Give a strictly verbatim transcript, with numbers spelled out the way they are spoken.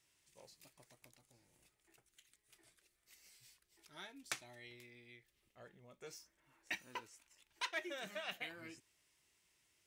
Taco, taco, taco. I'm sorry. Art, you want this? I just... I don't care.